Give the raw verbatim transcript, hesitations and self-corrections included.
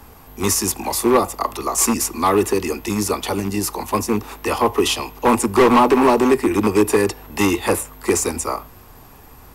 Missus Monsurat Abdulaziz narrated on these and challenges confronting their operation until Governor Ademola Adeleke renovated the health care center.